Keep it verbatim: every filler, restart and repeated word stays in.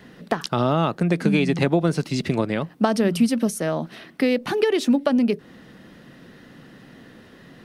아, 근데 그게 음. 이제 대법원에서 뒤집힌 거네요? 맞아요. 뒤집혔어요. 그 판결이 주목받는 게